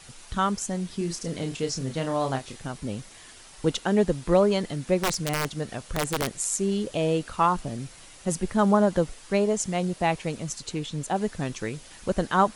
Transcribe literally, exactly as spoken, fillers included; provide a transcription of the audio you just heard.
Thomson, Houston interests in the General Electric Company, which under the brilliant and vigorous management of President C A Coffin has become one of the greatest manufacturing institutions of the country, with an output